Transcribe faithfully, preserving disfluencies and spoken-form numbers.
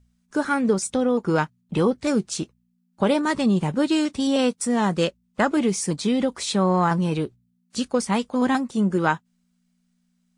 クハンドストロークは両手打ち。これまでに ダブリューティーエー ツアーでダブルスじゅうろく勝を挙げる。自己最高ランキングは